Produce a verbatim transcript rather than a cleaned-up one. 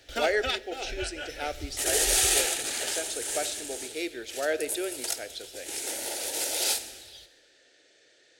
Why are people choosing to have these types of essentially questionable behaviors? Why are they doing these types of things?